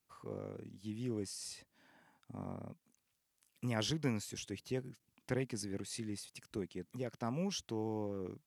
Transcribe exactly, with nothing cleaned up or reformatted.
явилось неожиданностью, что их те треки завирусились в ТикТоке. Я к тому, что